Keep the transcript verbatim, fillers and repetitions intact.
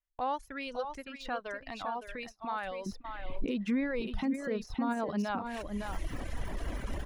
All three looked at each other, and all three smiled. A dreary, pensive smile enough.